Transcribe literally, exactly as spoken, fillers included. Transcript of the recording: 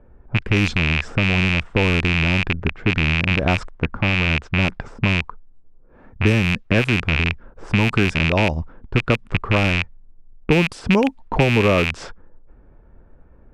Occasionally, someone in authority mounted the tribune and asked the comrades not to smoke. Then everybody, smokers and all, took up the cry, "Don't smoke, comrades!"